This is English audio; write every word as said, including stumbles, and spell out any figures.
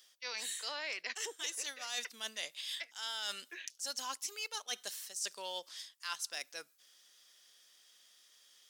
Doing good. I survived Monday. Um, so talk to me about like the physical aspect of